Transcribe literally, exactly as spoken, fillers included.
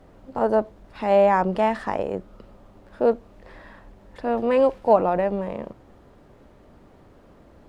เราจะพยายามแก้ไขคือเธอไม่โกรธเราได้ไหม